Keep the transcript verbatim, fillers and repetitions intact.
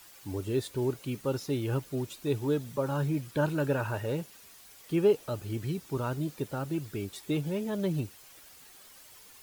मुझे store keeper से यह पूछते हुए बड़ा ही डर लग रहा है कि वे अभी भी पुरानी किताबें बेचते हैं या नहीं।